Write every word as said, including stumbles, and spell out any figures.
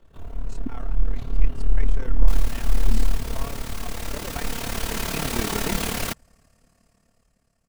Our under intense pressure right now is above elevation in Hindu religion.